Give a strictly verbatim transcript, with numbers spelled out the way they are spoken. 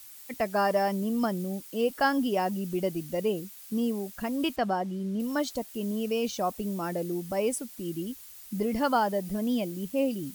ಹೋರಾಟಗಾರ ನಿಮ್ಮನ್ನು ಏಕಾಂಗಿಯಾಗಿ ಬಿಡದಿದ್ದರೆ, ನೀವು ಖಂಡಿತವಾಗಿ ನಿಮ್ಮಷ್ಟಕ್ಕೆ ನೀವೇ ಶಾಪಿಂಗ್ ಮಾಡಲು ಬಯಸುತ್ತೀರಿ ದೃಢವಾದ ಧ್ವನಿಯಲ್ಲಿ ಹೇಳಿ.